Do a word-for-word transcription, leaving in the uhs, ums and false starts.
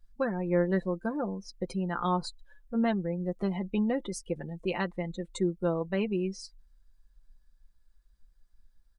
"Where are your little girls?" Bettina asked, remembering that there had been notice given of the advent of two girl babies.